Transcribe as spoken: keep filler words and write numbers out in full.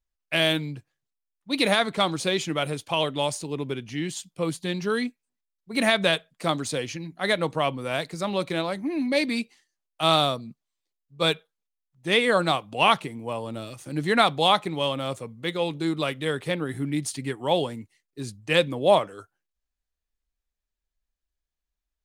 And we could have a conversation about, has Pollard lost a little bit of juice post-injury? We can have that conversation. I got no problem with that because I'm looking at like, hmm, maybe. Um, but they are not blocking well enough. And if you're not blocking well enough, a big old dude like Derrick Henry who needs to get rolling is dead in the water.